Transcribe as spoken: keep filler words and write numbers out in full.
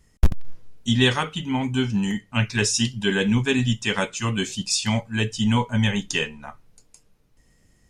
Il est rapidement devenu un classique de la nouvelle littérature de fiction latino-américaine.